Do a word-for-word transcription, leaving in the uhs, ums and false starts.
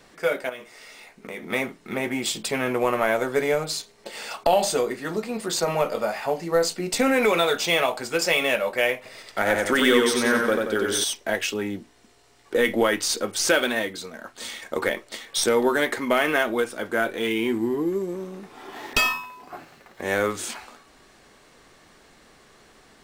Cook, honey. Maybe, maybe you should tune into one of my other videos. Also, if you're looking for somewhat of a healthy recipe, tune into another channel, because this ain't it, okay? I have three yolks in there, but there's actually egg whites of seven eggs in there. Okay, so we're going to combine that with, I've got a, ooh, I have